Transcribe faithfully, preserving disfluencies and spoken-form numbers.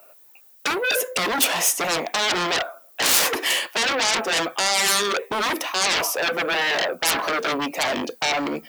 it was interesting. Um, very random. I moved house over the bank holiday weekend. Um,